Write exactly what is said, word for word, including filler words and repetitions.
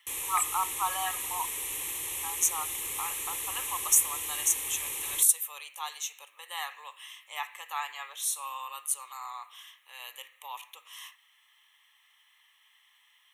A, a Palermo, esatto, a, a Palermo bastava andare semplicemente verso i Fori Italici per vederlo e a Catania verso la zona eh, del porto.